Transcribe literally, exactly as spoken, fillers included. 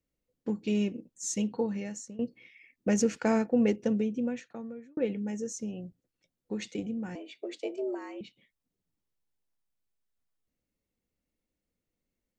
porque sem correr assim, mas eu ficava com medo também de machucar o meu joelho, mas assim, gostei demais, gostei demais.